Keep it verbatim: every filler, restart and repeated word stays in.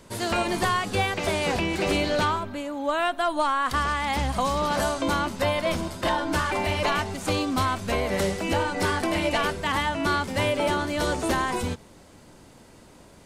Soon as I get there, it'll all be worth a while. Oh, I love my baby, love my baby. Got to see my baby, love my baby. Got to have my baby on the other side.